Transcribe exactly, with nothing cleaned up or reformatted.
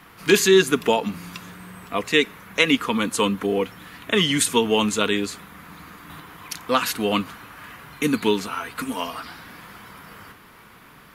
This is the bottom. I'll take any comments on board, any useful ones that is. Last one, in the bullseye, come on.